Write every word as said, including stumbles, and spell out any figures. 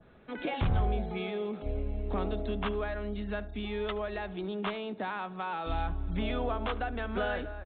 Kelly não me viu. Quando tudo era um desafio, eu olhava e ninguém tava lá. Viu o amor da minha mãe,